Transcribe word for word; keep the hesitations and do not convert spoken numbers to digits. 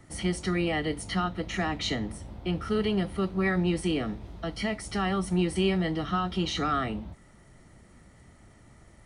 history at its top attractions, including a footwear museum, a textiles museum and a hockey shrine.